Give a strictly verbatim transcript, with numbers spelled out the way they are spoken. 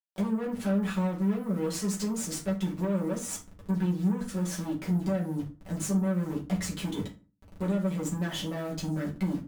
Anyone found harboring or assisting suspected royalists will be ruthlessly condemned and summarily executed, whatever his nationality might be.